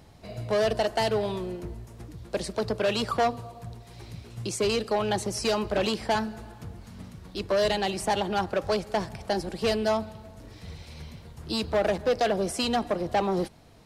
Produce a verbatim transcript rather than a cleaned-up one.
Poder tratar un presupuesto prolijo y seguir con una sesión prolija y poder analizar las nuevas propuestas que están surgiendo. Y por respeto a los vecinos, porque estamos de